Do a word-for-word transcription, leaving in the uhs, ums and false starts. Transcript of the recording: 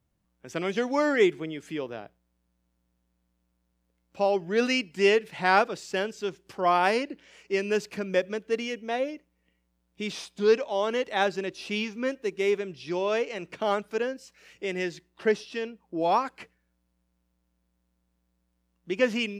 And sometimes you're worried when you feel that. Paul really did have a sense of pride in this commitment that he had made. He stood on it as an achievement that gave him joy and confidence in his Christian walk. Because he